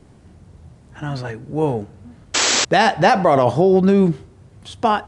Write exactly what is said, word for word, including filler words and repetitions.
And I was like, whoa. That, that brought a whole new spot